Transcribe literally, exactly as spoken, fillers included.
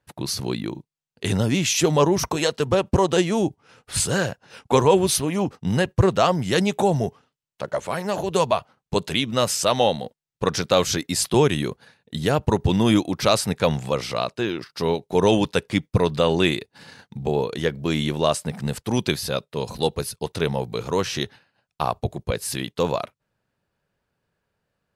свою. І навіщо, Марушко, я тебе продаю? Все, корову свою не продам я нікому. Така файна худоба, потрібна самому. Прочитавши історію, я пропоную учасникам вважати, що корову таки продали, бо якби її власник не втрутився, то хлопець отримав би гроші, а покупець свій товар.